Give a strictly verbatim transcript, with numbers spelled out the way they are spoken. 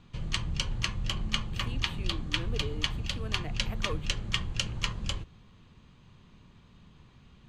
keeps you limited. It keeps you in an echo chamber.